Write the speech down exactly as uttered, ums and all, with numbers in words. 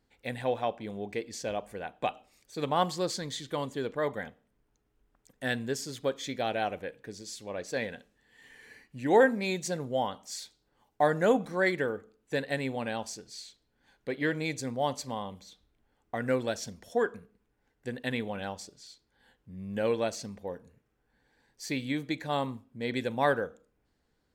and he'll help you and we'll get you set up for that. But so the mom's listening, she's going through the program. And this is what she got out of it, because this is what I say in it. Your needs and wants are no greater than anyone else's, but your needs and wants, moms, are no less important than anyone else's. No less important. See, you've become maybe the martyr